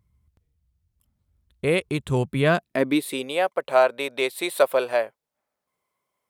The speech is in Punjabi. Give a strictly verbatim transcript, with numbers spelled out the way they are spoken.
ਇਹ ਇਥੋਪੀਆ ਐਬੀਸੀਨੀਆ ਪਠਾਰ ਦੀ ਦੇਸੀ ਸਫਲ ਹੈ।